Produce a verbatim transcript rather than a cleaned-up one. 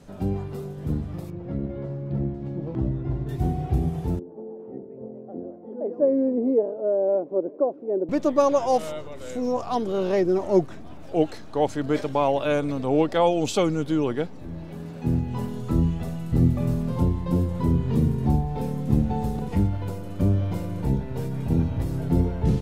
Zijn jullie hier uh, voor de koffie en de bitterballen of voor andere redenen ook? Ook koffie, bitterbal en de horeca ondersteunen natuurlijk. Hè.